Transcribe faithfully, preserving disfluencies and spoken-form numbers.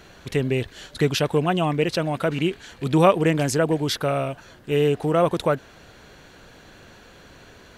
gutembera twe gushaka umwanya wa mbere cyangwa wa kabiri uduha uburenganzira bwo gushika kuraba ko twa